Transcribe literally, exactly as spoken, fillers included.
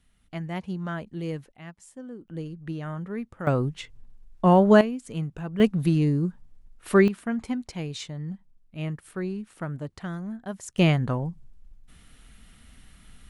and that he might live absolutely beyond reproach, always in public view, free from temptation, and free from the tongue of scandal.